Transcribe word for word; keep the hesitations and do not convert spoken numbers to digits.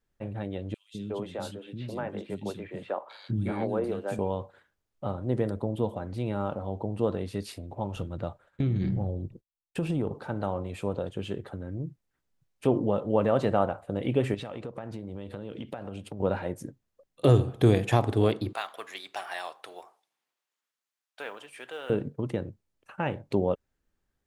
看一看、研究研究一下，就是清迈的一些国际学校，然后我也有在说，呃，那边的工作环境啊，然后工作的一些情况什么的，嗯嗯，就是有看到你说的，就是可能，就我我了解到的，可能一个学校一个班级里面，可能有一半都是中国的孩子。呃，对，差不多一半或者一半还要多。对，我就觉得有点太多了。